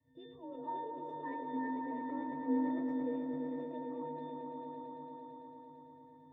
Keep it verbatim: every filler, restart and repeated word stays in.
People will only despise him as their God and will lose their existing God.